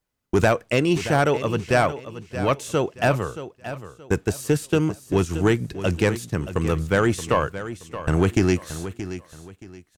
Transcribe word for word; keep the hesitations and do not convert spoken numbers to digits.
without any shadow of a doubt whatsoever that the system was rigged against him from the very start, and WikiLeaks